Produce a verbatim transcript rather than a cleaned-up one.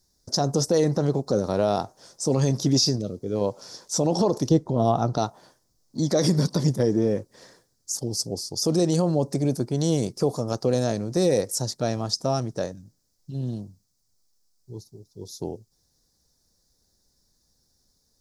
ちゃんとしたエンタメ国家だから、その辺厳しいんだろうけど、その頃って結構なんか、いい加減だったみたいで、そうそうそう。それで日本持ってくるときに許可が取れないので差し替えました、みたいな。うん。そうそうそうそう。